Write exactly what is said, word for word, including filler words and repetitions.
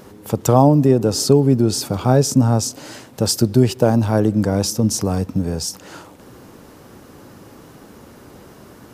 vertrauen dir, dass so wie du es verheißen hast, dass du durch deinen Heiligen Geist uns leiten wirst.